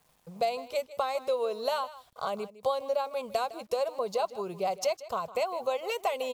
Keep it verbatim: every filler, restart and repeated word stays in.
बँकेत पांय दवरला आनी पंदरा मिण्टां भितर म्हज्या भुरग्याचें खातें उगडलें ताणीं.